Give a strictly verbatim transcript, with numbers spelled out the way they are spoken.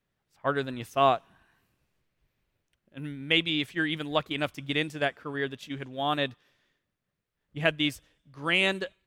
It's harder than you thought. And maybe if you're even lucky enough to get into that career that you had wanted, you had these grand